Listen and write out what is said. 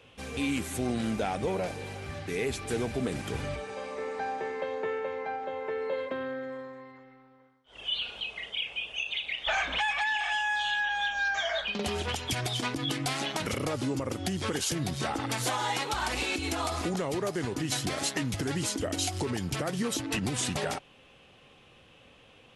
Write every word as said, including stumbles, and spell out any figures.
y fundadora de este documento. Radio Martí presenta una hora de noticias, entrevistas, comentarios y música.